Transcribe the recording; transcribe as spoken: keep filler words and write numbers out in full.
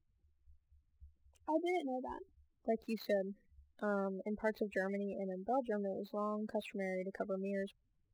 I didn't know that. Like you said, um, in parts of Germany and in Belgium, it was long customary to cover mirrors